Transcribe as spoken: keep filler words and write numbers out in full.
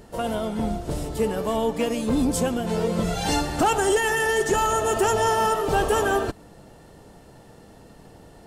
منم که نواگر این چمنم، همه جان و تنم وطنم.